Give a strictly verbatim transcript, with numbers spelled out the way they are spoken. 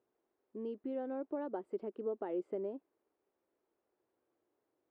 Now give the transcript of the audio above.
নিপীড়নৰ পৰা বাচি থাকিব পাৰিছেনে?